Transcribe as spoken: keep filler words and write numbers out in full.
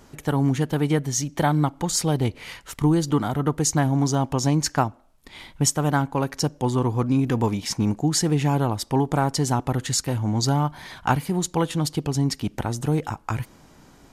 kterou můžete vidět zítra naposledy v průjezdu Národopisného muzea Plzeňska. Vystavená kolekce pozoruhodných dobových snímků si vyžádala spolupráci Západočeského muzea, Archivu společnosti Plzeňský Prazdroj a Archivu